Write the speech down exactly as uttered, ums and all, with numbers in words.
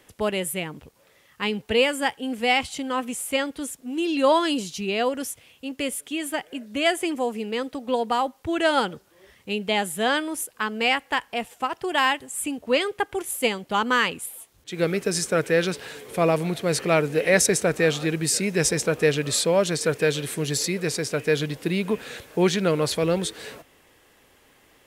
Por exemplo, a empresa investe novecentos milhões de euros em pesquisa e desenvolvimento global por ano. Em dez anos, a meta é faturar cinquenta por cento a mais. Antigamente as estratégias falavam muito mais claro, essa estratégia de herbicida, essa estratégia de soja, essa estratégia de fungicida, essa estratégia de trigo. Hoje não, nós falamos